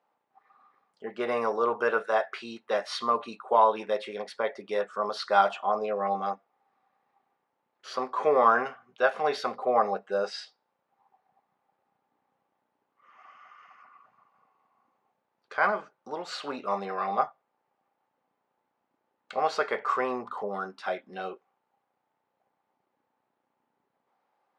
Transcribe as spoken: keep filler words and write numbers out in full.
You're getting a little bit of that peat, that smoky quality that you can expect to get from a Scotch on the aroma. Some corn, definitely some corn with this. Kind of a little sweet on the aroma. Almost like a cream corn type note.